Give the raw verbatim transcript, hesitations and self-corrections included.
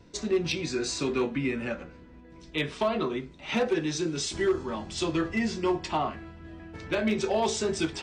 trusted in Jesus, so they'll be in heaven. And finally, heaven is in the spirit realm, so there is no time. That means all sense of time